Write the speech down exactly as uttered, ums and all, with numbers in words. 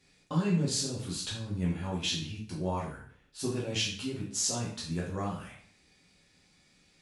I myself was telling him how he should heat the water so that I should give its sight to the other eye.